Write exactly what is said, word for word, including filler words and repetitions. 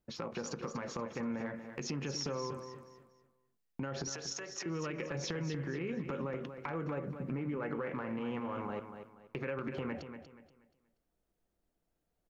myself just to put myself in there. It seemed just so narcissistic to like a certain degree, but like I would like maybe like write my name on like if it ever became a